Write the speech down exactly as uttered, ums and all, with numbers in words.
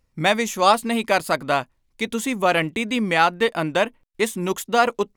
ਮੈਂ ਵਿਸ਼ਵਾਸ ਨਹੀਂ ਕਰ ਸਕਦਾ ਕਿ ਤੁਸੀਂ ਵਾਰੰਟੀ ਦੀ ਮਿਆਦ ਦੇ ਅੰਦਰ ਇਸ ਨੁਕਸਦਾਰ ਉਤ